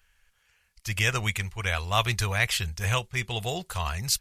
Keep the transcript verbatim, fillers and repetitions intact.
Together we can put our love into action to help people of all kinds